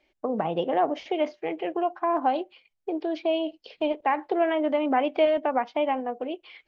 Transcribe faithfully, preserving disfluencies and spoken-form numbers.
এবং বাইরে গেলে অবশ্যই রেস্টুরেন্টের গুলো খাওয়া হয়, কিন্তু সেই সে- তার তুলনায় যদি আমি বাড়িতে বা বাসায় রান্না করি